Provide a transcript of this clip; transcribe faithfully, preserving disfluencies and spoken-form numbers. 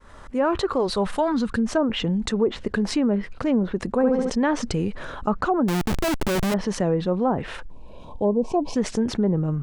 The articles or forms of consumption to which the consumer clings with the greatest tenacity are commonly the necessaries of life, or the subsistence minimum.